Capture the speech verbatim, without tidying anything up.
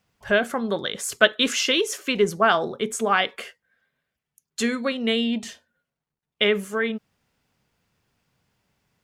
her from the list. But if she's fit as well, it's like, do we need every